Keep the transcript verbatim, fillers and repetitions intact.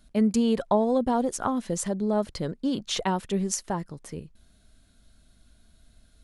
Indeed, all about its office had loved him, each after his faculty.